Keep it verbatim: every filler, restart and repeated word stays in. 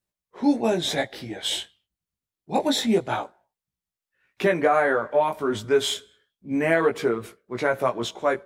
Who was Zacchaeus? What was he about? Ken Geier offers this narrative, which I thought was quite